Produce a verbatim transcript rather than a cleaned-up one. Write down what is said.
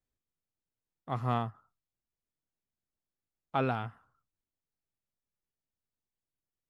Ajá. Ala.